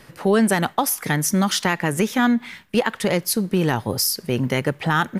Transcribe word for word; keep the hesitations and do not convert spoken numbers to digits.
Polen seine Ostgrenzen noch stärker sichern, wie aktuell zu Belarus, wegen der geplanten